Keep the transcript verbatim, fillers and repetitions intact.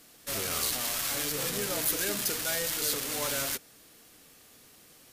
Yeah. Uh, and, and, you know, for them to name this award after